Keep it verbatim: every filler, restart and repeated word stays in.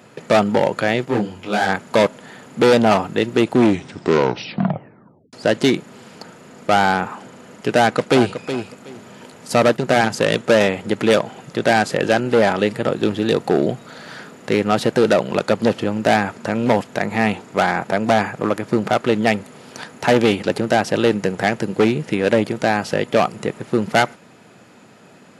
toàn bộ cái vùng là cột bê en đến pê quy giá trị và chúng ta copy. Sau đó chúng ta sẽ về nhập liệu, chúng ta sẽ dán đè lên cái nội dung dữ liệu cũ thì nó sẽ tự động là cập nhật cho chúng ta tháng một, tháng hai và tháng ba. Đó là cái phương pháp lên nhanh. Thay vì là chúng ta sẽ lên từng tháng từng quý thì ở đây chúng ta sẽ chọn cái phương pháp